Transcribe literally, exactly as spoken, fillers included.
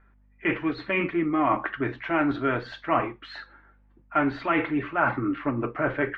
It was faintly marked with transverse stripes and slightly flattened from the perfect